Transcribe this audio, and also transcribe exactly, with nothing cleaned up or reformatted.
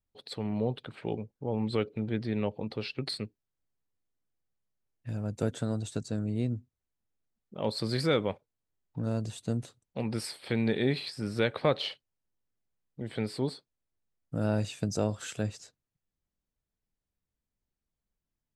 zum Mond geflogen. Warum sollten wir die noch unterstützen? Ja, weil Deutschland unterstützt irgendwie jeden. Außer sich selber. Ja, das stimmt. Und das finde ich sehr Quatsch. Wie findest du's? Ja, ich find's auch schlecht.